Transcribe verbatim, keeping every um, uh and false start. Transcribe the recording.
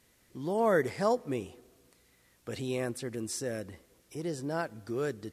"Lord, help me." But he answered and said, "It is not good to